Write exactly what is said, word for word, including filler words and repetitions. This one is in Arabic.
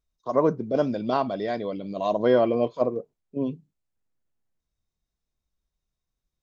خرجوا الدبانه من المعمل يعني، ولا من العربيه، ولا من الخر. مم.